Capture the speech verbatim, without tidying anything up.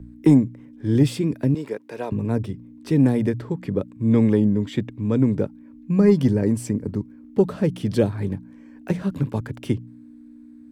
ꯏꯪ ꯂꯤꯁꯤꯡ ꯑꯅꯤꯒ ꯇꯔꯥꯃꯉꯥꯒꯤ ꯆꯦꯟꯅꯥꯏꯗ ꯊꯣꯛꯈꯤꯕ ꯅꯣꯡꯂꯩ-ꯅꯨꯡꯁꯤꯠ ꯃꯅꯨꯡꯗ ꯃꯩꯒꯤ ꯂꯥꯏꯟꯁꯤꯡ ꯑꯗꯨ ꯄꯣꯈꯥꯏꯈꯤꯗ꯭ꯔꯥ ꯍꯥꯏꯅ ꯑꯩꯍꯥꯛꯅ ꯄꯥꯈꯠꯈꯤ ꯫